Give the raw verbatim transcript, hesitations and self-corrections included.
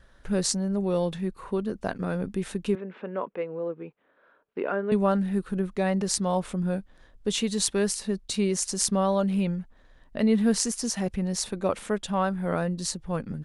person in the world who could at that moment be forgiven for not being Willoughby, the only one who could have gained a smile from her, but she dispersed her tears to smile on him, and in her sister's happiness forgot for a time her own disappointment.